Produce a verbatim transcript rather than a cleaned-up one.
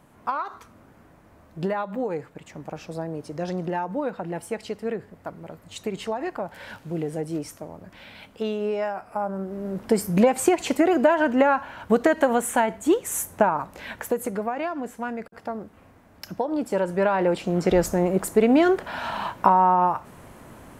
ад для обоих, причем, прошу заметить, даже не для обоих, а для всех четверых. Там четыре человека были задействованы. И, э, то есть для всех четверых, даже для вот этого садиста, кстати говоря, мы с вами как-то, помните, разбирали очень интересный эксперимент, а,